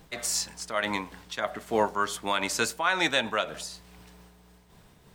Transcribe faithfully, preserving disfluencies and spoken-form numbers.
It's starting in chapter four, verse one. He says, "Finally then, brothers,